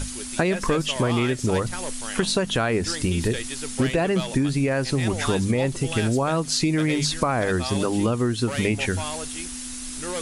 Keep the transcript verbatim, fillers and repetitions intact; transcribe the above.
I approached my native north, for such I esteemed it, with that enthusiasm which romantic and wild scenery inspires in the lovers of nature.